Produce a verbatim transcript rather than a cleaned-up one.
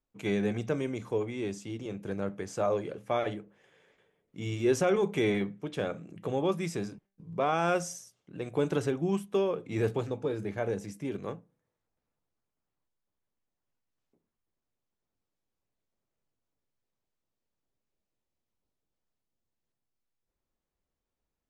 que de mí también mi hobby es ir y entrenar pesado y al fallo. Y es algo que, pucha, como vos dices, vas, le encuentras el gusto y después no puedes dejar de asistir, ¿no?